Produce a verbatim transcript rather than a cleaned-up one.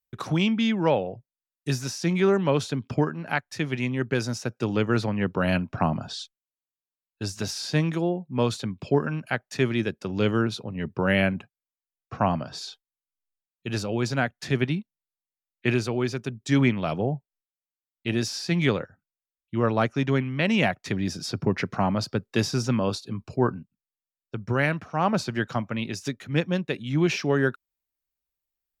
The queen bee role is the singular most important activity in your business that delivers on your brand promise. Is the single most important activity that delivers on your brand promise. It is always an activity. It is always at the doing level. It is singular. You are likely doing many activities that support your promise, but this is the most important. The brand promise of your company is the commitment that you assure your